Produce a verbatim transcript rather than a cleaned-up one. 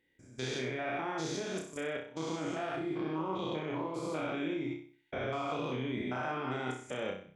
ב-אלפיים ושש עשרה ראש הממשלה החליט למנות אותו למקום הסוד הכללי בארצות הברית, נתן